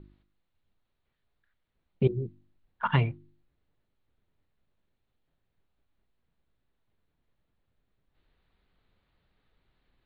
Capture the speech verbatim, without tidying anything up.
えーはい。